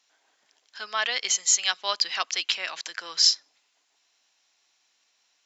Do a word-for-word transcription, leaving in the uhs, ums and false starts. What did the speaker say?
Her mother is in Singapore to help take care of the girls.